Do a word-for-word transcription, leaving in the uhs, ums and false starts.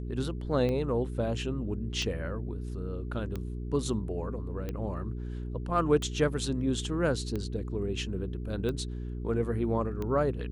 It is a plain, old-fashioned wooden chair with a kind of bosom board on the right arm, upon which Jefferson used to rest his Declaration of Independence whenever he wanted to write it.